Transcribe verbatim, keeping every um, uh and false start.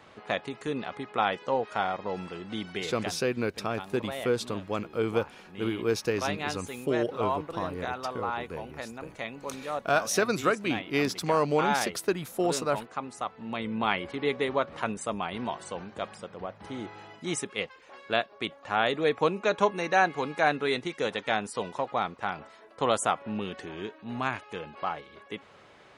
แต่ที่ขึ้นอภิปรายโต้คารมหรือดีเบตกัน Sean Besaidno tied thirty-first on one over. Louis Oosthuizen is on four over par. He had a terrible day yesterday. Uh, Sevens Rugby is tomorrow morning, six thirty-four. เรื่องของคำศัพท์ใหม่ๆที่เรียกได้ว่าทันสมัยเหมาะสมกับศตวรรษที่ยี่สิบเอ็ดและปิดท้ายด้วยผลกระทบในด้านผลการเรียนที่เกิดจากการส่งข้อความทางโทรศัพท์มือถือมากเกินไปติด